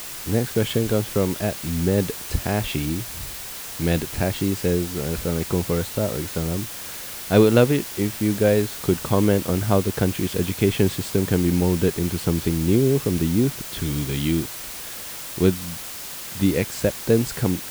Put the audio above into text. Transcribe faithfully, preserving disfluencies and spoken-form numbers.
Next question comes from at Medtashi. Medtashi says, Assalamualaikum for a start. I would love it if you guys could comment on how the country's education system can be molded into something new from the youth to the youth. With the acceptance com